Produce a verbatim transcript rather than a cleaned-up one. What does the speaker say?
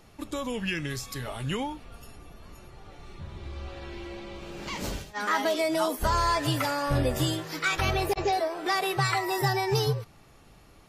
¿Portado bien este año? I put the new four G's on the G. I grab into the bloody bottles on the knee.